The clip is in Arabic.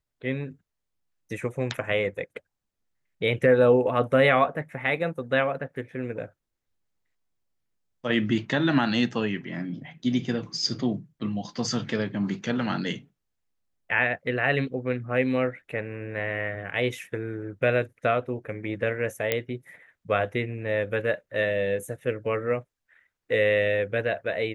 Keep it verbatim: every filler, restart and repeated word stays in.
ممكن تشوفهم في حياتك. يعني انت لو هتضيع وقتك في حاجة، انت تضيع وقتك في الفيلم ده. طيب بيتكلم عن ايه؟ طيب يعني احكي لي كده قصته بالمختصر كده، كان بيتكلم عن ايه؟ ع- العالم اوبنهايمر كان آه، عايش في البلد بتاعته وكان بيدرس عادي. وبعدين آه، بدأ آه، سافر بره. آه، بدأ بقى